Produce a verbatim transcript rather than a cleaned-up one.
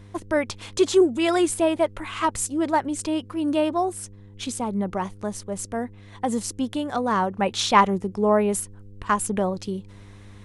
"Cuthbert, did you really say that perhaps you would let me stay at Green Gables?" she said in a breathless whisper, as if speaking aloud might shatter the glorious possibility.